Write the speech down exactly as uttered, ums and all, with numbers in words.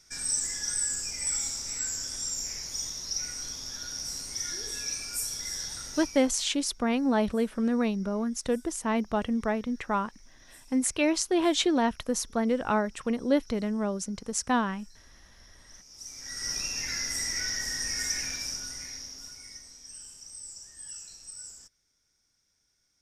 With this, she sprang lightly from the rainbow and stood beside Button-Bright and Trot, and scarcely had she left the splendid arch when it lifted and rose into the sky.